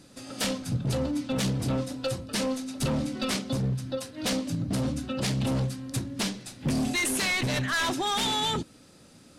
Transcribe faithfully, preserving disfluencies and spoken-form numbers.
They say that I won't